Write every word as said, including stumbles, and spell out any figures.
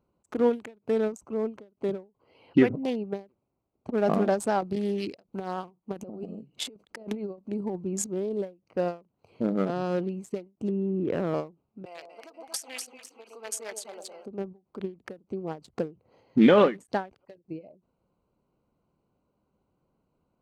Scroll करते रहो scroll करते रहो। ये बट नहीं, मैं थोड़ा हाँ थोड़ा सा अभी अपना मतलब वही शिफ्ट कर रही हूँ अपनी हॉबीज में। लाइक हाँ रिसेंटली मैं मतलब बुक्स रीडिंग मेरे को वैसे अच्छा लगता है, तो मैं बुक रीड करती हूँ आजकल, नो मैंने स्टार्ट कर दिया है।